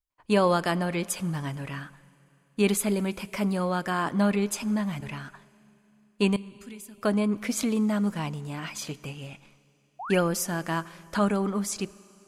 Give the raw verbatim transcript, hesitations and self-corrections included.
여호와가 너를 책망하노라. 예루살렘을 택한 여호와가 너를 책망하노라. 이는 불에서 꺼낸 그슬린 나무가 아니냐 하실 때에 여호수아가 더러운 옷을 입고